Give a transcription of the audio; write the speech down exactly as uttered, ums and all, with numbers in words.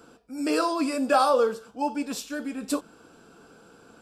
million dollars will be distributed to